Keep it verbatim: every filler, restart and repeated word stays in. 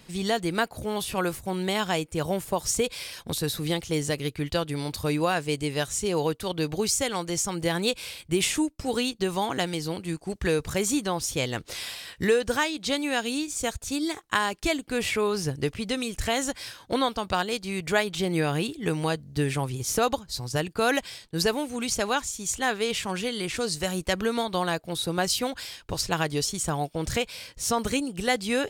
Villa des Macrons sur le front de mer a été renforcée. On se souvient que les agriculteurs du Montreuilois avaient déversé au retour de Bruxelles en décembre dernier des choux pourris devant la maison du couple présidentiel. Le Dry January sert-il à quelque chose ? Depuis deux mille treize, on entend parler du Dry January, le mois de janvier sobre, sans alcool. Nous avons voulu savoir si cela avait changé les choses véritablement dans la consommation. Pour cela, Radio six a rencontré Sandrine Gladieux,